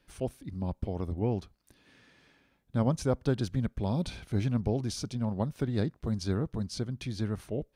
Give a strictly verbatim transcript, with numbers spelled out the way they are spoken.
fourth in my part of the world. Now, once the update has been applied, version and build is sitting on one thirty-eight dot zero dot seven two zero four.